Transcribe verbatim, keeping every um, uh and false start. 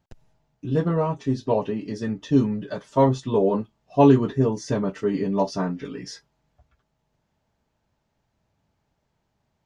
Liberace's body is entombed at Forest Lawn - Hollywood Hills Cemetery in Los Angeles.